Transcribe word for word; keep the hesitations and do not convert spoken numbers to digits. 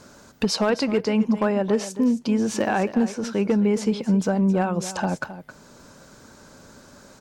Bis heute gedenken Royalisten dieses Ereignisses regelmäßig an seinen Jahrestag.